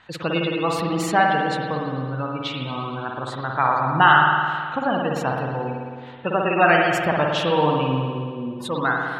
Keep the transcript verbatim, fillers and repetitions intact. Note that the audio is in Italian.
Riesco a leggere i vostri messaggi, adesso poi me lo avvicino nella prossima pausa, ma cosa ne pensate voi? Per quanto riguarda gli scapaccioni, insomma,